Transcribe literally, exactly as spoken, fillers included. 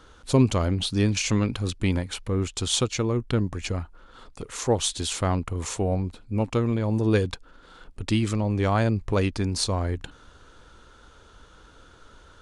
Sometimes the instrument has been exposed to such a low temperature that frost is found to have formed not only on the lid, but even on the iron plate inside.